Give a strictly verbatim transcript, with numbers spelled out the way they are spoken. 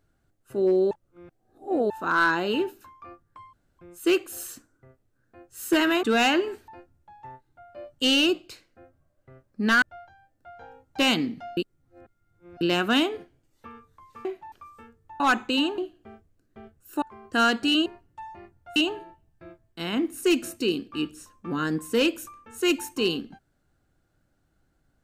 four, five, six, seven, twelve, eight, nine, ten, eleven, fourteen, thirteen, and sixteen. It's one, six, sixteen.